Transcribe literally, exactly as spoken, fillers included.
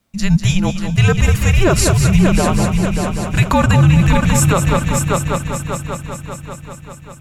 Gentino, della periferia sud di Milano, ricorda in un'intervista